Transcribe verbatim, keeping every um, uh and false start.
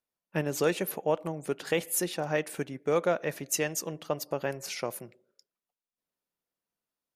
Eine solche Verordnung wird Rechtssicherheit für die Bürger, Effizienz und Transparenz schaffen.